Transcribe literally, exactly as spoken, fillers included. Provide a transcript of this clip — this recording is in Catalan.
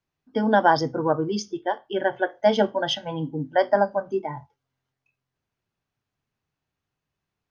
Té una base probabilística i reflecteix el coneixement incomplet de la quantitat.